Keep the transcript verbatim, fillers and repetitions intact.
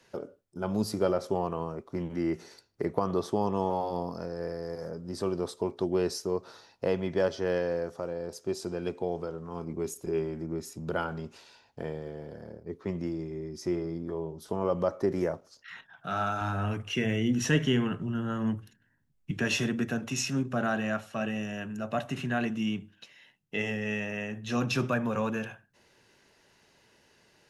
la musica la suono e quindi e quando suono eh, di solito ascolto questo e mi piace fare spesso delle cover, no, di questi, di questi brani. Eh, e quindi sì, io suono la batteria. Ah, ok. Sai che un- una- mi piacerebbe tantissimo imparare a fare la parte finale di eh, Giorgio by Moroder.